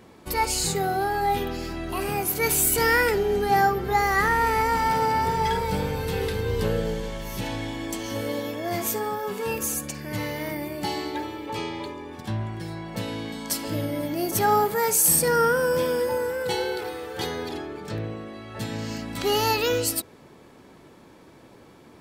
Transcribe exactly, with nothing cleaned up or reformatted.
Just sure as the sun will rise, tale us all this time. Tune is over song, bitter.